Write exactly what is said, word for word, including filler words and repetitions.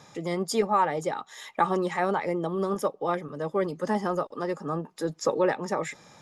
时间计划来讲，然后你还有哪个你能不能走啊什么的，或者你不太想走，那就可能就走个两个小时。